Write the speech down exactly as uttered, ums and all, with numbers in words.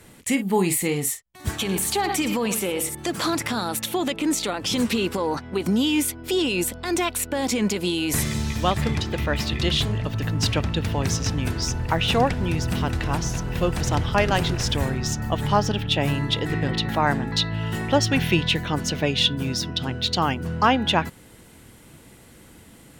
Constructive Voices. Constructive Voices, the podcast for the construction people, with news, views and expert interviews. Welcome to the first edition of the Constructive Voices News. Our short news podcasts focus on highlighting stories of positive change in the built environment. Plus we feature conservation news from time to time. I'm Jack.